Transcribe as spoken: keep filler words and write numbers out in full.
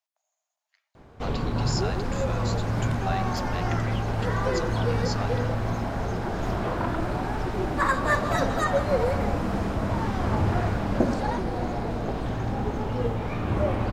But he decided first to buy his bakery on the other side.